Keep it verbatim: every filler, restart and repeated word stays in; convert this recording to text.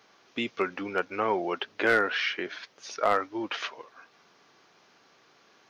People do not know what gearshifts are good for.